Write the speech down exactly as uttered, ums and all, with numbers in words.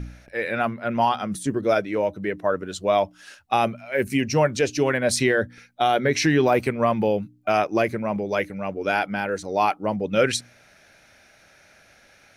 And I'm, I'm I'm super glad that you all could be a part of it as well. Um, if you're join, just joining us here, uh, make sure you like and rumble, uh, like and rumble, like and rumble. That matters a lot. Rumble notice.